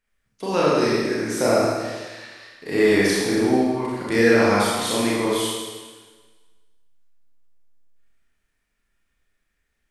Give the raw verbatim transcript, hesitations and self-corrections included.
toda de esta eh, Scooby-Doo, Picapiedra, ajá, Supersónicos.